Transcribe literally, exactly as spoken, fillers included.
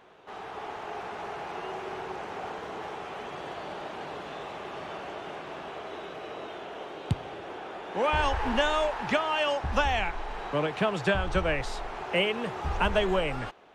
Well, no guile there. Well, it comes down to this. In, and they win.